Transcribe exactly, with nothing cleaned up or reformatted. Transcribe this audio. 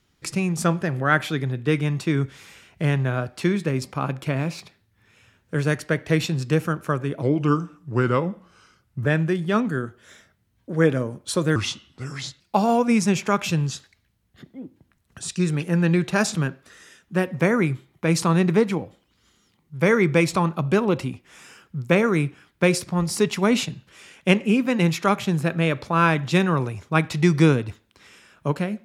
sixteen something we're actually going to dig into in uh, Tuesday's podcast. There's expectations different for the older widow than the younger widow. So there's there's all these instructions, excuse me, in the New Testament that vary based on individual, vary based on ability, vary based upon situation, and even instructions that may apply generally, like to do good. Okay,